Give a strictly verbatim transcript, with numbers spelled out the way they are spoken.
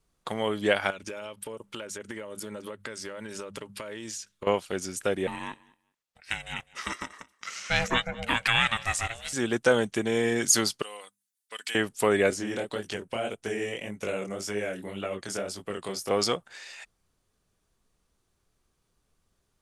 Como viajar ya por placer, digamos, de unas vacaciones a otro país. Uf, eso estaría genial. Aunque bueno, de ser invisible también tiene sus pros, porque podrías ir a cualquier parte, entrar, no sé, a algún lado que sea súper costoso.